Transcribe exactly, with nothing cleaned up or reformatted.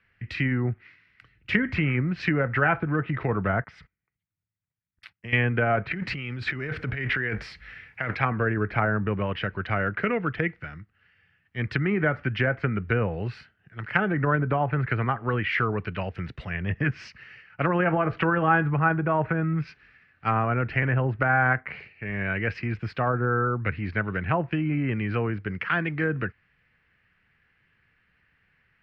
to two teams who have drafted rookie quarterbacks and uh, two teams who, if the Patriots have Tom Brady retire and Bill Belichick retire, could overtake them. And to me, that's the Jets and the Bills. And I'm kind of ignoring the Dolphins because I'm not really sure what the Dolphins' plan is. I don't really have a lot of storylines behind the Dolphins. Uh, I know Tannehill's back, and I guess he's the starter, but he's never been healthy, and he's always been kind of good, but